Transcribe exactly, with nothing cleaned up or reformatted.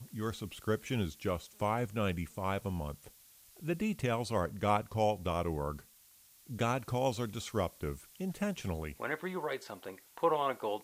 Your subscription is just five dollars and ninety-five cents a month. The details are at god call dot org. God calls are disruptive, intentionally. Whenever you write something, put on a gold